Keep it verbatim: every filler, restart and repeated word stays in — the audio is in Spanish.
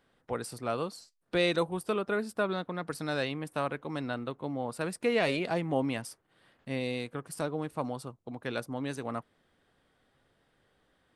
por esos lados. Pero justo la otra vez estaba hablando con una persona de ahí y me estaba recomendando como, ¿sabes qué hay ahí? Hay momias. Eh, creo que es algo muy famoso, como que las momias de Guanajuato.